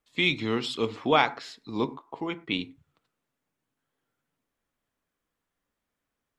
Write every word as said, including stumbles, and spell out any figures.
Figures of wax look creepy.